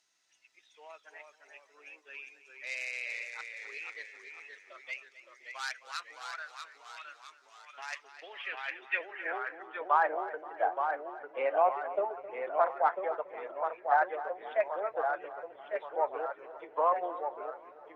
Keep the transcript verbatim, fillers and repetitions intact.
Viçosa, né? Incluindo aí é, as coelhas também, o bairro lá fora, o bairro Bom Jesus, é o bairro da cidade. É, nós estamos indo para o quartel da polícia, estamos chegando lá, estamos chegando e vamos